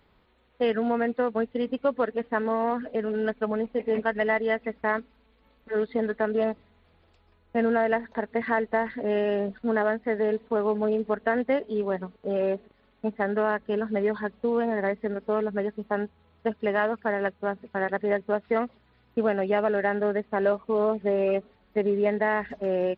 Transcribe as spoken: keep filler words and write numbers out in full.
en un momento muy crítico porque estamos en nuestro municipio en Candelaria se está produciendo también en una de las partes altas eh, un avance del fuego muy importante y bueno, eh, instando a que los medios actúen, agradeciendo a todos los medios que están desplegados para la actuación, para la rápida actuación y bueno, ya valorando desalojos de, de viviendas eh,